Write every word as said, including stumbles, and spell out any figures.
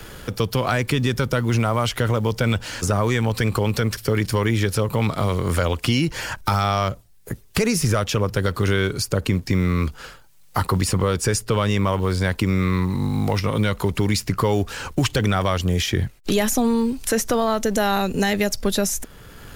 Toto, aj keď je to tak už na vážkach, lebo ten záujem o ten content, ktorý tvoríš, je celkom uh, veľký. A kedy si začala tak akože s takým tým, ako by som povedal, cestovaním alebo s nejakým, možno nejakou turistikou už tak navážnejšie? Ja som cestovala teda najviac počas